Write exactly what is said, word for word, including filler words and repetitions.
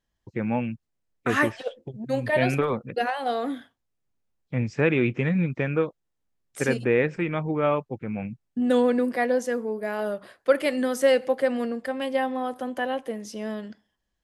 Pokémon, que ese Ay, yo es un nunca los he Nintendo, eh, jugado. en serio, y tienes Nintendo tres Sí, D S y no has jugado Pokémon. no, nunca los he jugado. Porque no sé, Pokémon nunca me ha llamado tanta la atención.